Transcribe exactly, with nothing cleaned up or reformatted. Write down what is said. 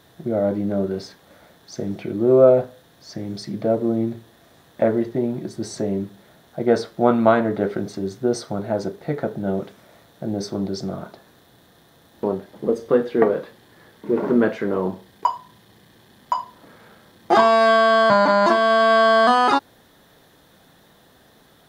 We already know this. Same through Lua, same C doubling, everything is the same. I guess one minor difference is this one has a pickup note and this one does not. Let's play through it with the metronome.